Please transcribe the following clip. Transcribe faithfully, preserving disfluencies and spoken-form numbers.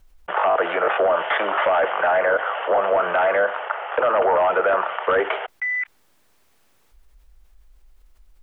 Papa Uniform two five niner, one one niner. I don't know we're on to them. Break.